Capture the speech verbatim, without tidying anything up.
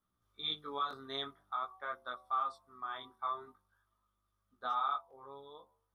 It was named after the first mine found, the Oro